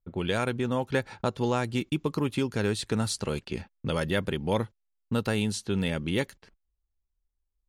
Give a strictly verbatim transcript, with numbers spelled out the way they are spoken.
окуляры бинокля от влаги и покрутил колесико настройки, наводя прибор на таинственный объект